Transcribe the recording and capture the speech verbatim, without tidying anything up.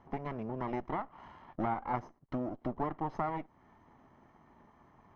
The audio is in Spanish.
tenga ninguna letra, la, tu, tu cuerpo sabe